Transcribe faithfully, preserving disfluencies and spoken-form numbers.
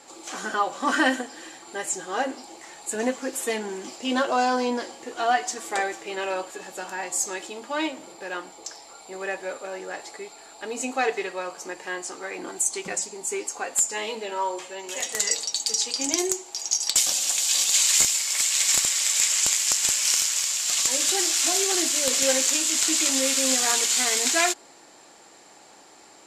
Ow. Nice and hot. So I'm going to put some peanut oil in. I like to fry with peanut oil because it has a high smoking point, but um, you know, whatever oil you like to cook. I'm using quite a bit of oil because my pan's not very non-stick. As you can see, it's quite stained, and I'll then get the, the chicken in. And you can, what you want to do is you want to keep the chicken moving around the pan, and don't